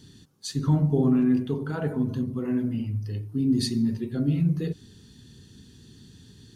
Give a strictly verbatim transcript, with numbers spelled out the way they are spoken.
Si compone nel toccare contemporaneamente, quindi simmetricamente,